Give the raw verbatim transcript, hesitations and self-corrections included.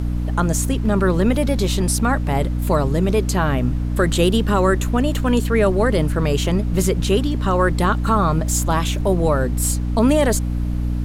on the Sleep Number limited edition smart bed for a limited time. For J D Power twenty twenty-three award information, visit j d power dot com slash awards. Only at a